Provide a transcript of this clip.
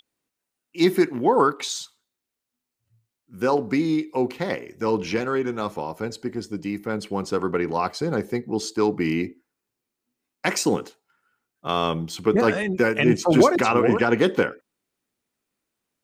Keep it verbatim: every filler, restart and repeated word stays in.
if it works, they'll be okay. They'll generate enough offense because the defense, once everybody locks in, I think will still be excellent. Um, so, but yeah, like and, that, and it's just got to, you got to get there.